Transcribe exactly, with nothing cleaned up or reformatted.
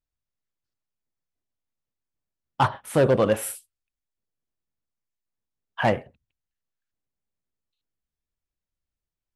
あ、そういうことです。はい。